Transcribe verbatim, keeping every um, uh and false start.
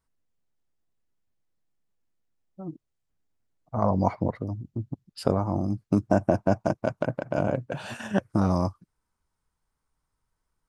اه محمر. بصراحة. اه